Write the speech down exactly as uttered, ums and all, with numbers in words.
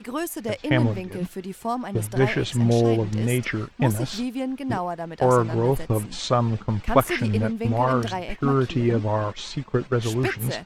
Die Größe der Innenwinkel für die Form eines Dreiecks entscheidend ist, muss sich Vivian genauer damit auseinandersetzen. Kannst du die Innenwinkel im Dreieck markieren? Spitze